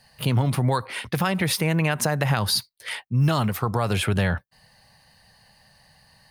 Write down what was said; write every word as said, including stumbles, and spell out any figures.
came home from work to find her standing outside the house. None of her brothers were there.